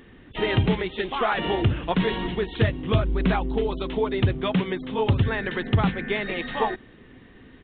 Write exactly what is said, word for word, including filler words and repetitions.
Transformation tribal, officials with shed blood without cause, according to government's clause, slanderous propaganda exposed.